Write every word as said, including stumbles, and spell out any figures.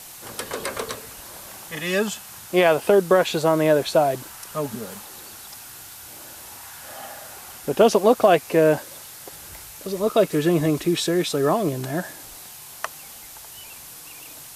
It is? Yeah, the third brush is on the other side. Oh, good. But it doesn't look like uh, doesn't look like there's anything too seriously wrong in there.